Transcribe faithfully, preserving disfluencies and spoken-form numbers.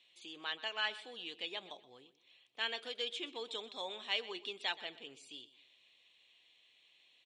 是曼德拉呼籲嘅音樂會，但係佢對川普總統喺會見習近平時